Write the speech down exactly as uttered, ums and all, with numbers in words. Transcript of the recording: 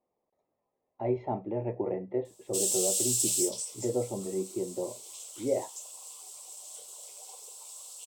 Hay samples recurrentes, sobre todo al principio, de dos hombres diciendo "Yeah".